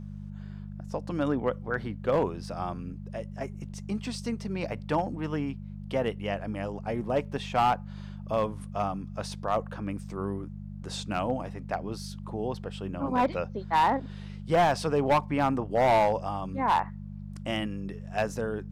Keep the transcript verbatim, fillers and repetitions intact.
That's ultimately where, where he goes. Um, I, I, it's interesting to me. I don't really get it yet. I mean, I, I like the shot of um, a sprout coming through the snow. I think that was cool, especially knowing oh, that I didn't the, see that. Yeah, so they walk beyond the wall. Um, yeah. And as they're